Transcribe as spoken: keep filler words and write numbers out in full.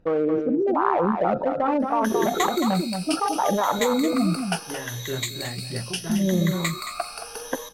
rồi tính lại trời cái đó con thì nó khóc mà nó khóc lại rộng luôn á. Dạ, là là dạ khúc đó.